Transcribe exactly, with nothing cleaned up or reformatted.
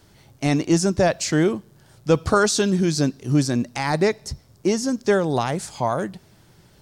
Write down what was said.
And isn't that true? The person who's an, who's an addict, isn't their life hard?